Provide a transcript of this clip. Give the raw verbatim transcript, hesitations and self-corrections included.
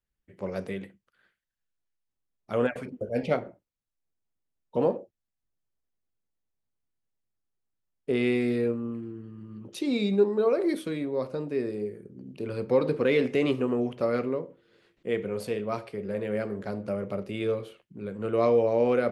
por la tele. ¿Alguna vez fuiste a la cancha? ¿Cómo? Eh, mm, sí, no, la verdad que soy bastante de, de los deportes. Por ahí el tenis no me gusta verlo. Eh, pero no sé, el básquet, la N B A me encanta ver partidos. La- No lo hago ahora,